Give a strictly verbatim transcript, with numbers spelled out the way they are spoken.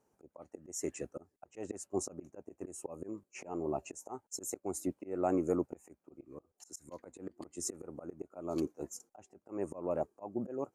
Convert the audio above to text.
pe partea de secetă. Aceeași responsabilitate trebuie să o avem și anul acesta, să se constituie la nivelul prefecturilor, să se facă acele procese verbale de calamități. Așteptăm evaluarea pagubelor